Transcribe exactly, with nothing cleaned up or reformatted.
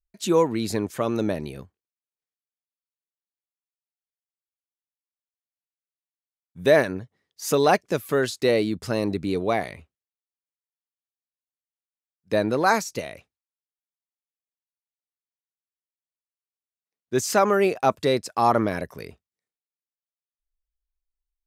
Select your reason from the menu. Then, select the first day you plan to be away. Then the last day. The summary updates automatically.